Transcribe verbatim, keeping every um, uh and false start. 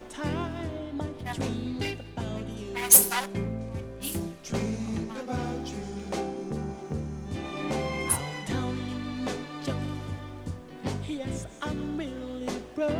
Time I dreamed about you. Dreamed about you. I'll tell you my joke. Yes, I'm really broke.